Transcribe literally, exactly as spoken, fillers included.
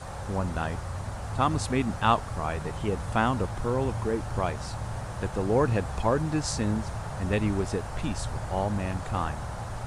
One night, Thomas made an outcry that he had found a pearl of great price, that the Lord had pardoned his sins, and that he was at peace with all mankind.